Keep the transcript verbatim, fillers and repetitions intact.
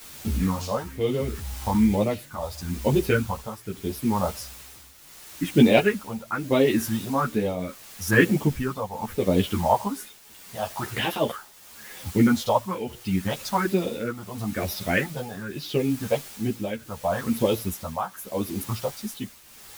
in einer neuen Folge vom Monarchscast, dem offiziellen Podcast der Dresden Monarchs. Ich bin Erik und anbei ist wie immer der selten kopierte, aber oft erreichte Markus. Ja, guten Tag auch. Und dann starten wir auch direkt heute äh, mit unserem Gast rein, denn er ist schon direkt mit live dabei. Und zwar ist das der Max aus unserer Statistik.